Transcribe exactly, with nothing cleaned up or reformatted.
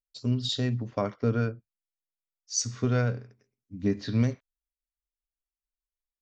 Yaptığımız şey bu farkları sıfıra getirmek